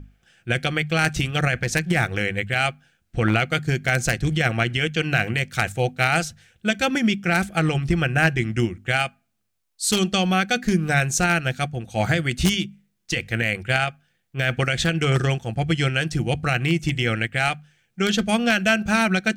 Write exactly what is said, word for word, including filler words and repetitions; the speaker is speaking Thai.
และก็ไม่กล้าทิ้งอะไรไปสักอย่างเลยนะครับผลลัพธ์ก็คือการใส่ทุกอย่างมาเยอะจนหนังเนี่ยขาดโฟกัสและก็ไม่มีกราฟอารมณ์ที่มันน่าดึงดูดครับส่วนต่อมาก็คืองานสร้างนะครับผมขอให้ไว้ที่เจ็ดคะแนนครับงานโปรดักชันโดยรวมของภาพยนตร์นั้นถือว่าปราณีตทีเดียวนะครับโดยเฉพาะงานด้านภาพและก็